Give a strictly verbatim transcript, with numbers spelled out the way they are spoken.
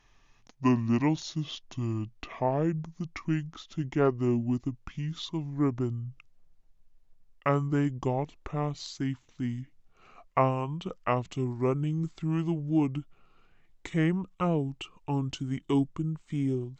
The little sister tied the twigs together with a piece of ribbon, and they got past safely, and, after running through the wood, came out onto the open field.